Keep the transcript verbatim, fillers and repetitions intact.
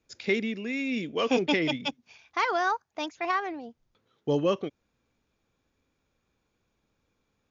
It's Katie Lee. Welcome, Katie. Hi, Will. Thanks for having me. Well, welcome.